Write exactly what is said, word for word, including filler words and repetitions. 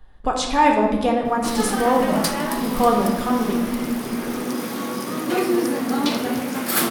Bochcarver began at once to spoil her and call her a convict.